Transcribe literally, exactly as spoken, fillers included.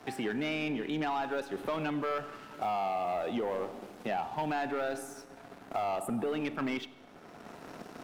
Obviously your name, your email address, your phone number, uh, your yeah, home address, uh, some billing information.